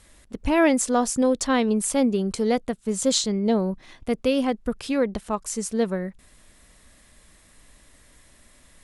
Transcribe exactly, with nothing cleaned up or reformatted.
The parents lost no time in sending to let the physician know that they had procured the fox's liver.